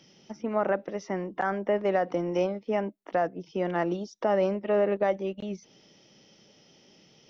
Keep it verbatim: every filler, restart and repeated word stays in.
Máximo representante de la tendencia tradicionalista dentro del galleguismo.